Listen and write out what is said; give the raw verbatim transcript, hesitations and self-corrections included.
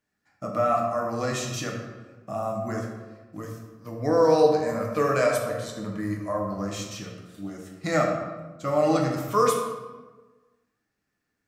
about our relationship um, with, with the world, and a third aspect is going to be our relationship with Him. So I want to look at the first